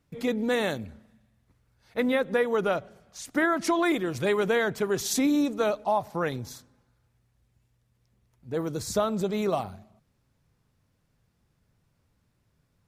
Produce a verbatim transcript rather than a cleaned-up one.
wicked men. And yet they were the spiritual leaders. They were there to receive the offerings. They were the sons of Eli.